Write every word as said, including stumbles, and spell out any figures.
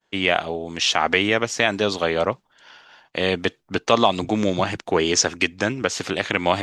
هي او مش شعبيه، بس هي انديه صغيره. آه، بت- بتطلع نجوم ومواهب كويسه جدا، بس في الاخر المواهب